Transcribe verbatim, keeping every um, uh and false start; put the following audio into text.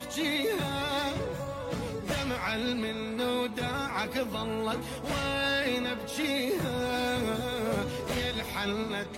جيها دمع المن وداعك ظلت وين ابجيها يا الحنت